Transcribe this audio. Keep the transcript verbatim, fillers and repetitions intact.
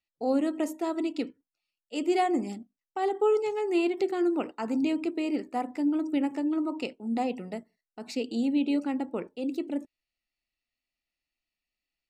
ഓരോ പ്രസ്താവനയ്ക്കും എതിരാണ് ഞാൻ. പലപ്പോഴും ഞങ്ങൾ നേരിട്ട് കാണുമ്പോൾ അതിൻ്റെയൊക്കെ പേരിൽ തർക്കങ്ങളും പിണക്കങ്ങളും ഒക്കെ ഉണ്ടായിട്ടുണ്ട്. പക്ഷേ ഈ വീഡിയോ കണ്ടപ്പോൾ എനിക്ക്